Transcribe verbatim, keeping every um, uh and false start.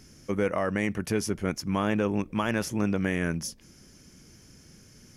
that our main participants, minus Linda Manns,